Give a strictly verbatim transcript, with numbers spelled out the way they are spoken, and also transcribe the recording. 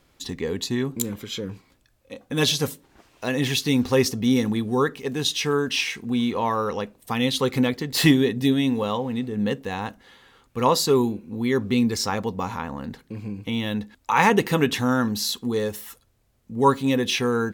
to go to. Yeah, for sure. And that's just a, an interesting place to be in. We work at this church. We are like financially connected to it doing well. We need to admit that. But also we're being discipled by Highland. Mm-hmm. And I had to come to terms with working at a church